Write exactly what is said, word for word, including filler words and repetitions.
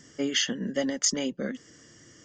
than its neighbors.